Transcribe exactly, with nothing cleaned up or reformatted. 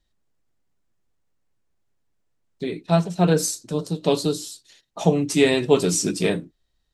对，它它的都是都是空间或者时间。